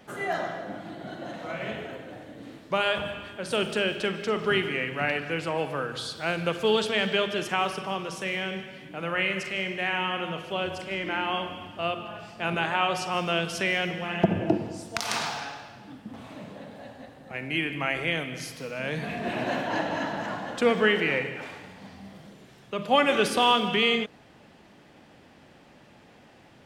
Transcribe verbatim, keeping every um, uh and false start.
Right? But, so to, to, to abbreviate, right, there's a whole verse. And the foolish man built his house upon the sand, and the rains came down, and the floods came out, up, and the house on the sand went splat. I needed my hands today. To abbreviate. The point of the song being